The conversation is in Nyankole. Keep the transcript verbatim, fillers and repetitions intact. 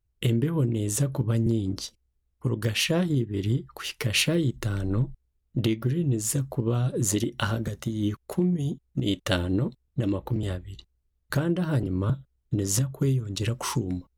Embeho neeza kuba nyingi kuruga shaaha ibiri kuhika shaaha itaano diguri niziza kuba ziri ahagati y'ikumi n'itaano na makumi abiri kandi ahanyuma niziza kweyongyera kushuuma.